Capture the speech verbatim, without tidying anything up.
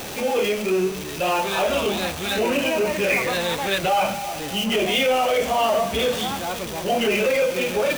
இன்று நான் அழுது நான் இங்கே வீராவேசமாக பேசி உங்கள் இதயத்தில்